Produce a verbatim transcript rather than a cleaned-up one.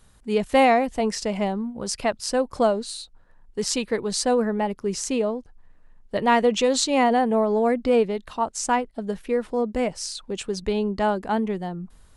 The affair, thanks to him, was kept so close, the secret was so hermetically sealed, that neither Josiana nor Lord David caught sight of the fearful abyss which was being dug under them.